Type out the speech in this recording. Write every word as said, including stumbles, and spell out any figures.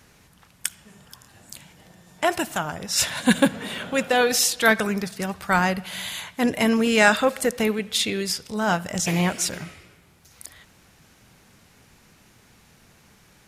empathize with those struggling to feel pride, and, and we uh, hope that they would choose love as an answer.